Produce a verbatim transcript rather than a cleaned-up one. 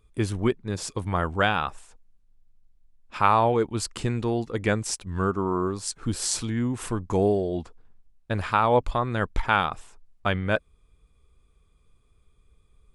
is witness of my wrath, how it was kindled against murderers who slew for gold, and how upon their path I met